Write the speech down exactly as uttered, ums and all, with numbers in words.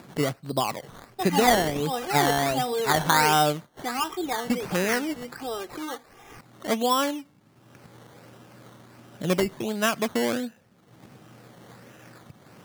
the rest of the bottle. Today, uh, I have two cans of wine. Anybody seen that before?